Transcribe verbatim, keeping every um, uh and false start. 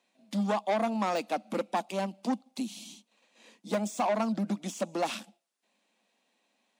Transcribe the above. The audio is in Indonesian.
dua orang malaikat berpakaian putih yang seorang duduk di sebelah